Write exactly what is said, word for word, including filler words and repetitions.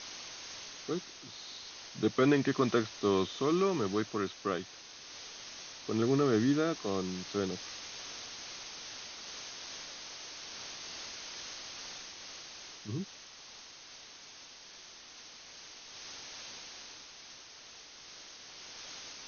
Pues, depende en qué contexto. Solo me voy por Sprite. Con alguna bebida, con Seven Up. Uh-huh.